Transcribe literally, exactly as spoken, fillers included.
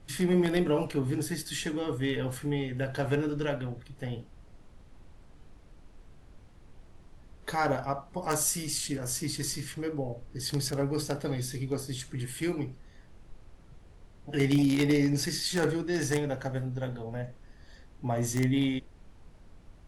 Esse filme me lembra um que eu vi, não sei se tu chegou a ver, é o filme da Caverna do Dragão que tem. Cara, a- assiste, assiste, esse filme é bom. Esse filme você vai gostar também. Você que gosta desse tipo de filme, ele, ele, não sei se você já viu o desenho da Caverna do Dragão, né? Mas ele